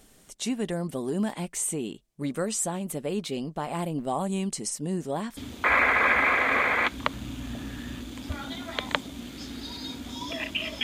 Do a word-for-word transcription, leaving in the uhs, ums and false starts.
Juvederm Voluma X C. Reverse signs of aging by adding volume to smooth laughter.